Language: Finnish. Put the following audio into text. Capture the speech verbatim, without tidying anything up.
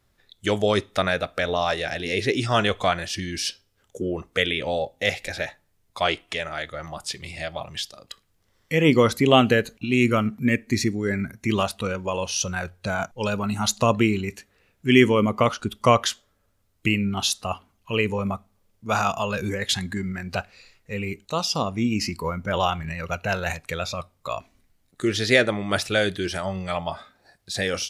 jo voittaneita pelaajia, eli ei se ihan jokainen syyskuun peli ole ehkä se kaikkien aikojen matsi, mihin he valmistautuu. Erikoistilanteet liigan nettisivujen tilastojen valossa näyttää olevan ihan stabiilit. Ylivoima kaksikymmentäkaksi pinnasta, alivoima vähän alle yhdeksänkymmentä, eli tasaviisikoin pelaaminen, joka tällä hetkellä sakkaa. Kyllä se sieltä mun mielestä löytyy se ongelma. Se, jos